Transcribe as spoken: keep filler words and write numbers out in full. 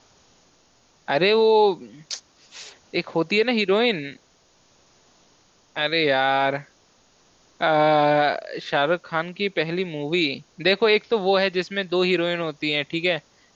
अरे वो एक होती है ना हीरोइन। अरे यार, आ, शाहरुख खान की पहली मूवी। देखो, एक तो वो है जिसमें दो हीरोइन होती हैं, ठीक है।